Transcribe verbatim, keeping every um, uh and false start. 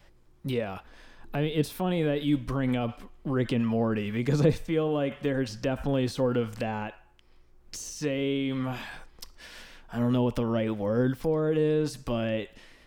Yeah. I mean, it's funny that you bring up Rick and Morty because I feel like there's definitely sort of that same, I don't know what the right word for it is, but